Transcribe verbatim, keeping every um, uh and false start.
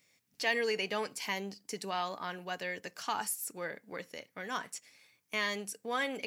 generally they don't tend to dwell on whether the costs were worth it or not. And one